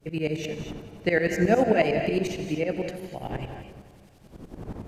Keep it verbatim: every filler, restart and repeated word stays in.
Aviation. There is no way a bee should be able to fly.